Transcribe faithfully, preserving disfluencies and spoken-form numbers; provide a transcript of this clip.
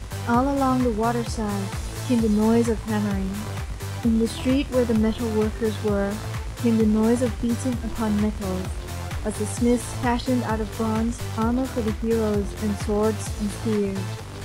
All along the waterside came the noise of hammering. In the street where the metal workers were came the noise of beating upon metals, as the smiths fashioned out of bronze armor for the heroes and swords and spears.